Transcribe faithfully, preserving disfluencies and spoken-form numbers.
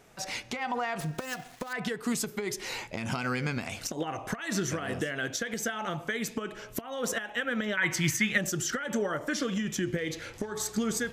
Gamma Labs, B A M F, Five Gear Crucifix, and Hunter M M A. That's a lot of prizes right there. Now check us out on Facebook, follow us at M M A I T C, and subscribe to our official YouTube page for exclusive